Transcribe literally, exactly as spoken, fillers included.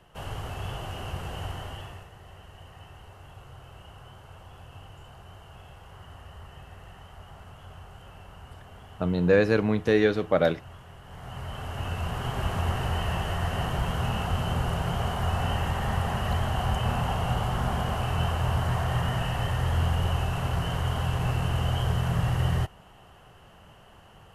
También debe ser muy tedioso para el...